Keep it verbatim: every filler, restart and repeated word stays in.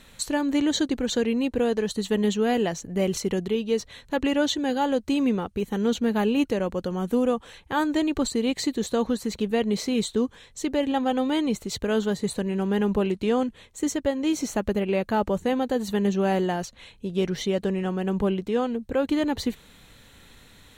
Ο Τραμπ δήλωσε ότι η προσωρινή πρόεδρος της Βενεζουέλας, Ντέλσι Ροντρίγκες, θα πληρώσει μεγάλο τίμημα, πιθανώς μεγαλύτερο από το Μαδούρο, αν δεν υποστηρίξει τους στόχους της κυβέρνησής του, συμπεριλαμβανομένης της πρόσβασης των Ηνωμένων Πολιτειών στις επενδύσεις στα πετρελαιακά αποθέματα της Βενεζουέλας. Η γερουσία των Ηνωμένων Πολιτειών πρόκειται να ψηφίσει